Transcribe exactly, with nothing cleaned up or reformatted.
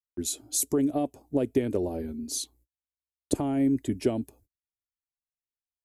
spring up like dandelions. Time to jump